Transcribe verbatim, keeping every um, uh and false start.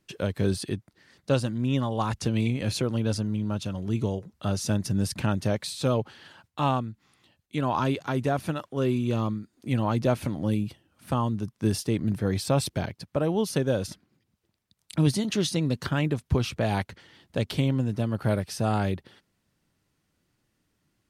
because uh, it doesn't mean a lot to me. It certainly doesn't mean much in a legal uh, sense in this context. So, um, you know, I, I definitely, um, you know, I definitely found the, the statement very suspect. But I will say this. It was interesting the kind of pushback that came in the Democratic side